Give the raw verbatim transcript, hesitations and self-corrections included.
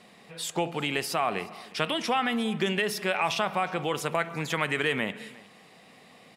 scopurile sale. Și atunci oamenii gândesc că așa fac, că vor să facă, cum ziceam mai devreme,